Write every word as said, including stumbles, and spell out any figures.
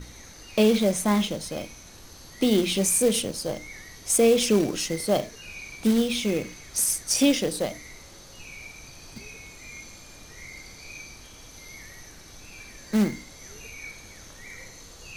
A 是三十岁 ，B 是四十岁 ，C 是五十岁 ，D 是七十岁。嗯。